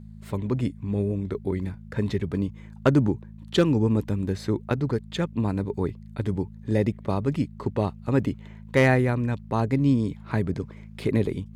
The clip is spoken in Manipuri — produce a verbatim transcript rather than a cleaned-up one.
ꯐꯪꯕꯒꯤ ꯃꯑꯣꯡꯗ ꯑꯣꯏꯅ ꯈꯟꯖꯔꯨꯕꯅꯤ ꯑꯗꯨꯕꯨ ꯆꯪꯉꯨꯕ ꯃꯇꯝꯗꯁꯨ ꯑꯗꯨꯒ ꯆꯞ ꯃꯥꯟꯅꯕ ꯑꯣꯏ ꯑꯗꯨꯕꯨ ꯂꯥꯏꯔꯤꯛ ꯄꯥꯕꯒꯤ ꯈꯨꯄꯥ ꯑꯃꯗꯤ ꯀꯌꯥ ꯌꯥꯝꯅ ꯄꯥꯒꯅꯤ ꯍꯥꯏꯕꯗꯨ ꯈꯦꯠꯅꯔꯛꯏ꯫